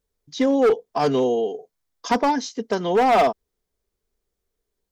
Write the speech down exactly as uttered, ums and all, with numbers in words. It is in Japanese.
一応、あの、カバーしてたのは、